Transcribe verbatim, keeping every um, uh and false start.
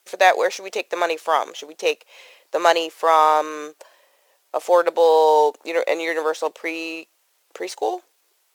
for that, where should we take the money from? Should we take the money from affordable, you know, and universal pre preschool?